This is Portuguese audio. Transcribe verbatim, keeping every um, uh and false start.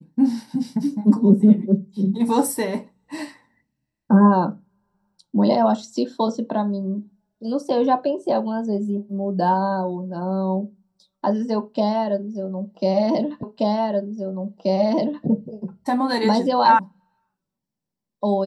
inclusive. E você? Ah, mulher, eu acho que se fosse pra mim, não sei, eu já pensei algumas vezes em mudar ou não. Às vezes eu quero, às vezes eu não quero, eu quero, às vezes eu não quero. Você mudaria de Mas eu acho, estado?